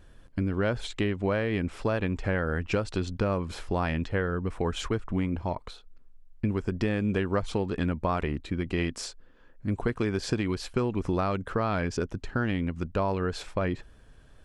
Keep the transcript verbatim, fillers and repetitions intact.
and the rest gave way and fled in terror, just as doves fly in terror before swift-winged hawks. And with a din they rustled in a body to the gates, and quickly the city was filled with loud cries at the turning of the dolorous fight.